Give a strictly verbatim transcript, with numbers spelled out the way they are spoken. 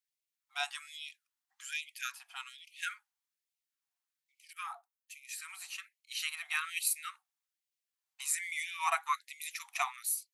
Bence bu güzel bir tatil planı olur. Hem burada çalıştığımız için işe gidip gelme açısından bizim yol olarak vaktimizi çok çalmaz.